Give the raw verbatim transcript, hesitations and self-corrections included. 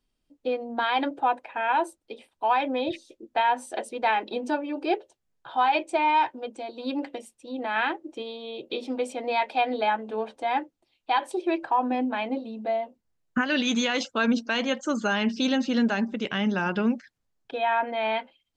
in meinem Podcast. Ich freue mich, dass es wieder ein Interview gibt. Heute mit der lieben Christina, die ich ein bisschen näher kennenlernen durfte. Herzlich willkommen, meine Liebe. Hallo Lydia, ich freue mich, bei dir zu sein. Vielen, vielen Dank für die Einladung. Gerne.